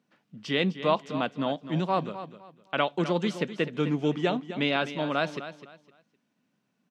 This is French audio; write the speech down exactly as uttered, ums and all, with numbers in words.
Jane porte maintenant une robe. Alors aujourd'hui, c'est peut-être de nouveau bien, mais à ce moment-là, c'est...